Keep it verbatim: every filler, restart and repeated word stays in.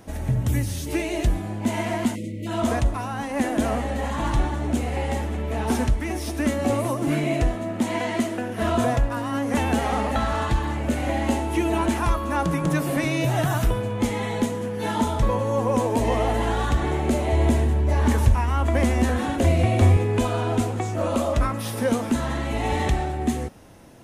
Be still and know that I am, that I am God. So be still, be still and know that I am, that I am. You don't have nothing to fear. Oh, because I've been, I'm still.